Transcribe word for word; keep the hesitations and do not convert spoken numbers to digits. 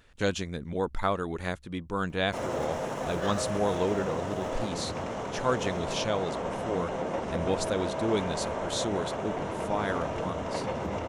Judging that more powder would have to be burned after all, I once more loaded a little piece, charging with shell as before, and whilst I was doing this, our pursuers opened fire upon us.